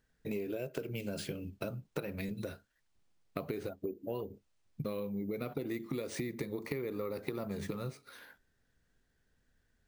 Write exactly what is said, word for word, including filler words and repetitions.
Qué nivel de determinación tan tremenda, a pesar de todo. No, muy buena película, sí, tengo que verla ahora que la mencionas.